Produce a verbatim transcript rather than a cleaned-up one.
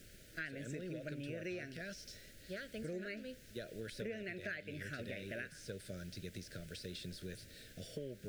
อ่านหนังสือพิมพ์วันนี้หรือยัง Yeah, thanks for having me. Yeah, we're so happy to have you here today. It's so fun to get these conversations with a whole